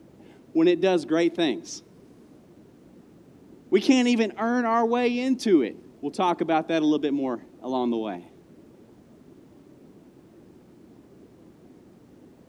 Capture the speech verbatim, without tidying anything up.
when it does great things. We can't even earn our way into it. We'll talk about that a little bit more along the way.